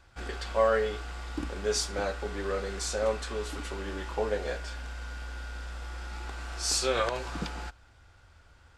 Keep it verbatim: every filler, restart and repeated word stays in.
Atari, and this Mac will be running Sound Tools, which will be recording it. So